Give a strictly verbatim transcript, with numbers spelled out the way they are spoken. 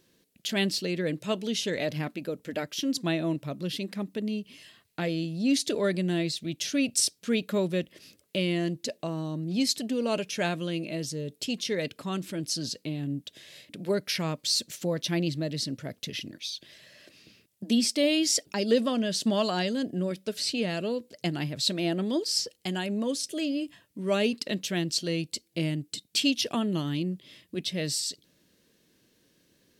translator and publisher at Happy Goat Productions, my own publishing company. I used to organize retreats pre-COVID and um, used to do a lot of traveling as a teacher at conferences and workshops for Chinese medicine practitioners. These days, I live on a small island north of Seattle, and I have some animals, and I mostly write and translate and teach online, which has